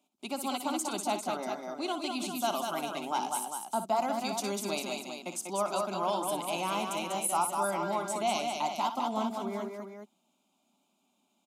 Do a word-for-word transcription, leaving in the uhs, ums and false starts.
Because when it comes to a tech career, we don't think you should settle for anything less. A better future is waiting. Explore open roles in A I, data, software, and more today at Capital One Career.